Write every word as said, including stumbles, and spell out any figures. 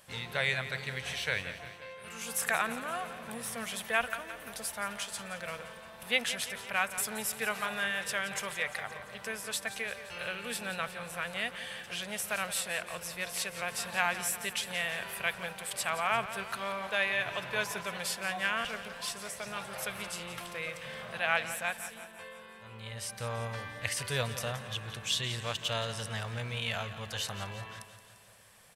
i daje nam takie wyciszenie. Różycka Anna, jestem rzeźbiarką, dostałam trzecią nagrodę. Większość tych prac są inspirowane ciałem człowieka i to jest dość takie luźne nawiązanie, że nie staram się odzwierciedlać realistycznie fragmentów ciała, tylko daję odbiorcy do myślenia, żeby się zastanowił, co widzi w tej realizacji. Dla mnie jest to ekscytujące, żeby tu przyjść, zwłaszcza ze znajomymi albo też samemu.